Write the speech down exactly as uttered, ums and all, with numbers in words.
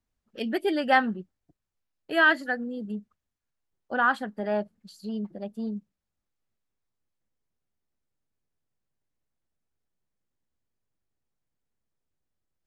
البيت اللي جنبي. ايه عشرة جنيه دي؟ قول عشر تلاف، عشرين، تلاتين.